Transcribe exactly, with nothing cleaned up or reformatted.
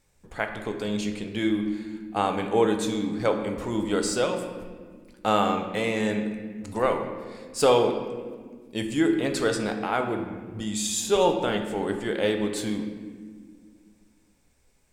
practical things you can do um, in order to help improve yourself um, and grow. So if you're interested in that, I would be so thankful if you're able to